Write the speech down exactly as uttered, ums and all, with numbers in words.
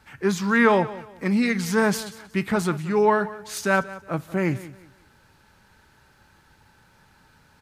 is real, and he exists because of your step of faith.